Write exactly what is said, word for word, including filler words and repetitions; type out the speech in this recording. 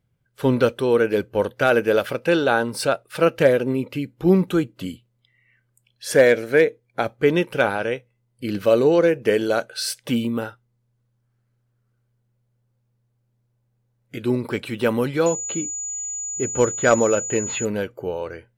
fondatore del portale della fratellanza fraternity punto it. Serve a penetrare il valore della stima. E dunque chiudiamo gli occhi e portiamo l'attenzione al cuore.